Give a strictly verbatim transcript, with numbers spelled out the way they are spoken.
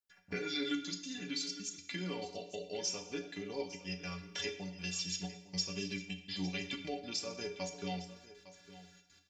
Ben, le souci, le souci, c'est que on, on- on savait que l'or était un très bon investissement. On savait depuis toujours et tout le monde le savait parce qu'on